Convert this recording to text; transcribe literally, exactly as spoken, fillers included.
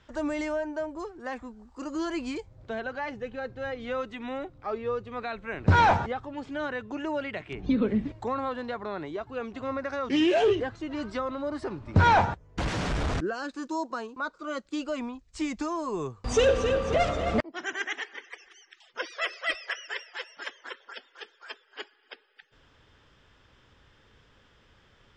तो मिलिबन तुमको लास्ट कुकुर को धरिकी। तो हेलो गाइस देखियो तो ये होची मु आ ये होची मो गर्लफ्रेंड याको मु स्नेह रे गुल्लू बोली डाके कोन भाउजंदी आपण माने याको एमती कोन में देखा जाउची एक्चुअली जन्मरु समती लास्ट तो पाई मात्र एतकी कहिमी छी तू छी छी छी